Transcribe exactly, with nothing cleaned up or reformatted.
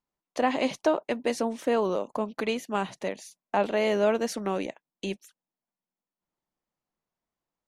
Tras esto empezó un feudo con Chris Masters alrededor de su novia, Eve.